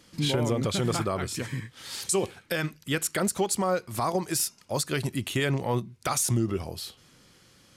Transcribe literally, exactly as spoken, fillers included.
Schönen Sonntag, schön, dass du da bist. Ja. So, ähm, jetzt ganz kurz mal, warum ist ausgerechnet IKEA nun das Möbelhaus?